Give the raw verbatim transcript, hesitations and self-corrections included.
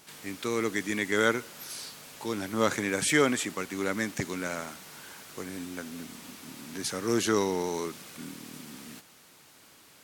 en todo lo que tiene que ver con las nuevas generaciones y particularmente con, la, con el desarrollo